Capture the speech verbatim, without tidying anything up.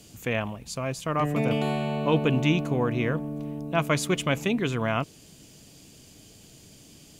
family. So I start off with an open D chord here. Now if I switch my fingers around,